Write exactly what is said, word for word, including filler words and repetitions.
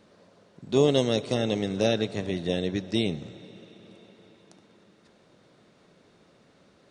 دون ما كان من ذلك في جانب الدين.